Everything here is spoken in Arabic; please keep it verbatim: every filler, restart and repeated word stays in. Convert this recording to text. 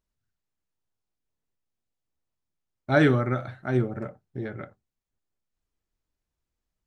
ايوه الرق، ايوه الرق، هي الرق.